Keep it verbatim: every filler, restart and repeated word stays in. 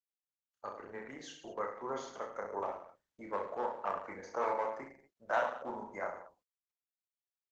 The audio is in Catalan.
Al primer pis, obertures rectangular i balcó amb finestral gòtic d'arc conopial.